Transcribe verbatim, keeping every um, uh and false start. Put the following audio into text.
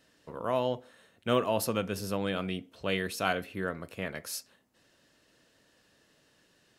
overall. Note also that this is only on the player side of hero mechanics.